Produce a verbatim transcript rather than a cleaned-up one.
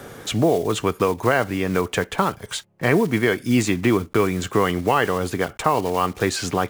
walls with low gravity and no tectonics, and it would be very easy to do with buildings growing wider as they got taller on places like